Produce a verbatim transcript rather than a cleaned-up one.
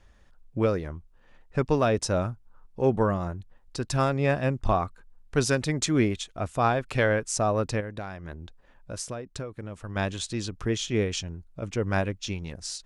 William, Hippolyta, Oberon, Titania, and Puck, presenting to each a five-carat solitaire diamond, a slight token of Her Majesty's appreciation of dramatic genius.